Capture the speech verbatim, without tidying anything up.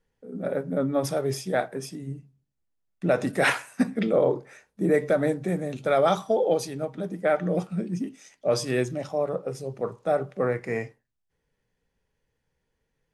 No, no sabes si, a- si platicarlo directamente en el trabajo o si no platicarlo, y- o si es mejor soportar porque